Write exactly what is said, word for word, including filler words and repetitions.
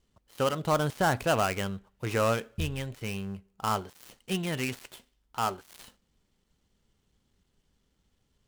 Så de tar den säkra vägen och gör ingenting alls. Ingen risk alls.